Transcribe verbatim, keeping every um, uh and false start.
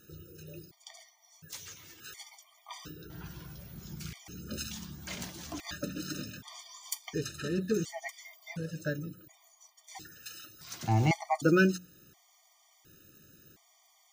Itu itu tadi. Nah, ini teman-teman